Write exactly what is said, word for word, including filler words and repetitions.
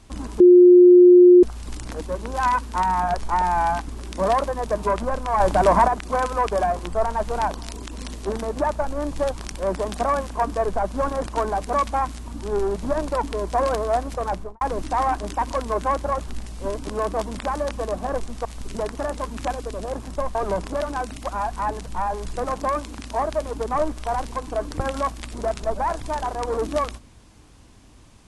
Tenía a, a, por órdenes del gobierno a desalojar al pueblo de la emisora nacional. Inmediatamente eh, se entró en conversaciones con la tropa y viendo que todo el ejército nacional estaba, está con nosotros, eh, los oficiales del ejército y los tres oficiales del ejército los dieron al, al, al pelotón órdenes de no disparar contra el pueblo y de plegarse a la revolución.